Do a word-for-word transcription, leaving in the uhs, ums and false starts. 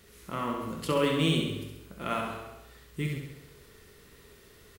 um, tro'i ni. Uh, you can